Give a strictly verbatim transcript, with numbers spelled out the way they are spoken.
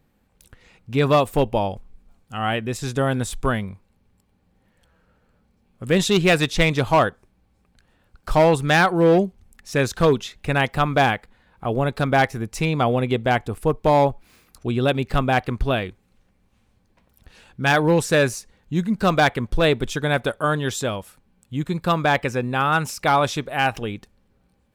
give up football. All right, this is during the spring. Eventually, he has a change of heart. Calls Matt Rhule, says, Coach, can I come back? I want to come back to the team. I want to get back to football. Will you let me come back and play? Matt Rhule says, you can come back and play, but you're going to have to earn yourself. You can come back as a non-scholarship athlete